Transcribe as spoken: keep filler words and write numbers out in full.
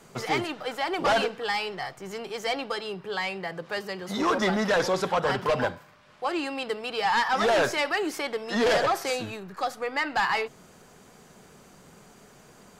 Is, any, is anybody but, implying that? Is, in, is anybody implying that the president just... You, the media, is also part of the problem. What do you mean the media? I, I, when, yes. you say, when you say the media, yes. I'm not saying you. Because remember, I...